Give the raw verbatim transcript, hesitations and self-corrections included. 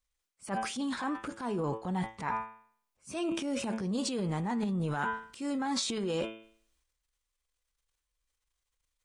作品頒布会を行った。せんきゅうひゃくにじゅうななねんにはきゅうまんしゅうへ